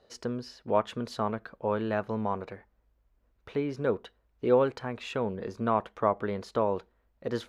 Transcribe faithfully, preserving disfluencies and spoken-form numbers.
Systems Watchman Sonic oil level monitor. Please note, the oil tank shown is not properly installed. It is